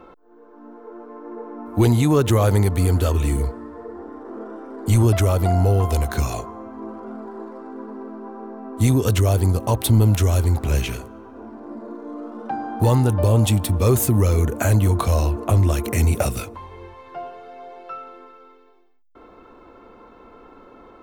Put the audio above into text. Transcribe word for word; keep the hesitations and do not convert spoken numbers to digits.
When you are driving a B M W, you are driving more than a car. You are driving the optimum driving pleasure. One that bonds you to both the road and your car unlike any other.